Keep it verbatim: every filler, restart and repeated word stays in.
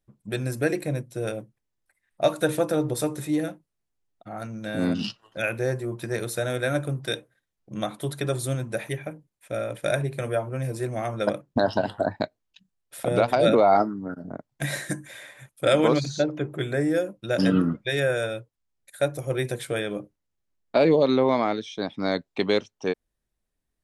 بالنسبة لي كانت آه، أكتر فترة اتبسطت فيها عن آه، مم. إعدادي وابتدائي وثانوي، لأن أنا كنت محطوط كده في زون الدحيحة، ف... فأهلي كانوا بيعاملوني هذه المعاملة بقى. ف... ده ف... حلو يا عم. فأول ما بص. دخلت الكلية، لا مم. الكلية خدت حريتك شوية بقى. ايوه، اللي هو معلش احنا كبرت.